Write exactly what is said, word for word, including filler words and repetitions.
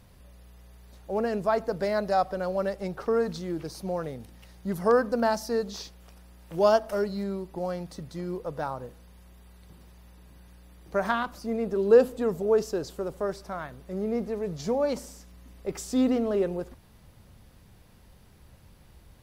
I want to invite the band up, and I want to encourage you this morning. You've heard the message. What are you going to do about it? Perhaps you need to lift your voices for the first time, and you need to rejoice exceedingly and with